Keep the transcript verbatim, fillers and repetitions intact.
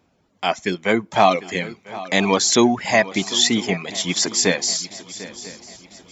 I feel very proud of him and was so happy to see him achieve success.